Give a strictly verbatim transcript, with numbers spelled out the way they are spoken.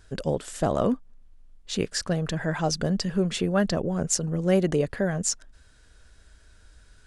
old fellow," she exclaimed to her husband, to whom she went at once and related the occurrence.